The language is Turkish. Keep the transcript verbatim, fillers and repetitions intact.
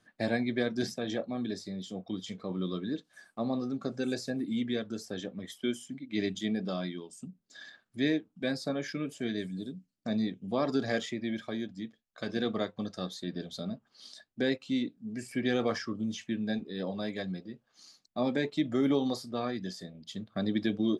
Herhangi bir yerde staj yapman bile senin için okul için kabul olabilir. Ama anladığım kadarıyla sen de iyi bir yerde staj yapmak istiyorsun ki geleceğine daha iyi olsun. Ve ben sana şunu söyleyebilirim. Hani vardır her şeyde bir hayır deyip kadere bırakmanı tavsiye ederim sana. Belki bir sürü yere başvurdun, hiçbirinden e, onay gelmedi. Ama belki böyle olması daha iyidir senin için. Hani bir de bu